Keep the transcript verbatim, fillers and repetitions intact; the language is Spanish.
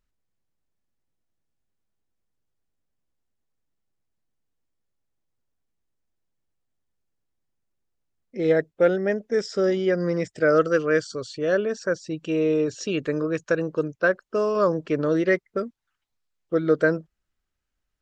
Eh, actualmente soy administrador de redes sociales, así que sí, tengo que estar en contacto, aunque no directo. Por lo tanto,